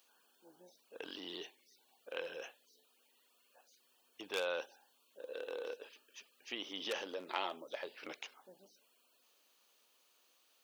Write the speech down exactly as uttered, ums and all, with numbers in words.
اللي إذا فيه جهل عام ولا حاجة نكرة.